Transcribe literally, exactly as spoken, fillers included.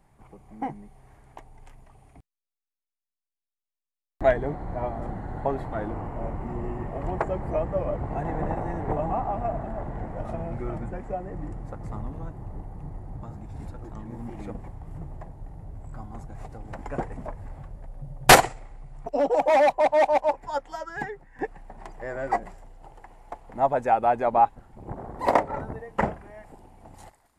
Konuşmayalım. Tamam. Konuşmayalım. Ama saksan da var. Hani ben neredeydim? Aha aha aha. Gördüm. Saksan ne bileyim? Saksanım var. Vazgeçtim saksanımı unutacağım. Kamaz kaçtı o. Gayret. Ooo patladı. Evet. Ne yapacaktı acaba?